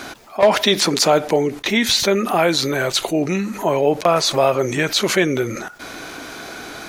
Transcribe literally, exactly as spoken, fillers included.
Auch die zum Zeitpunkt tiefsten Eisenerzgruben Europas waren hier zu finden.